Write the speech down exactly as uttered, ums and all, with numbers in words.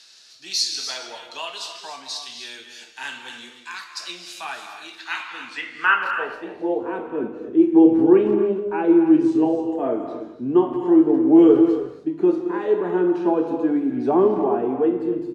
This is about what God has promised to you, and when you act in faith, it happens, it manifests, it will happen. It will bring a result out, not through the works, because Abraham tried to do it his own way. He went into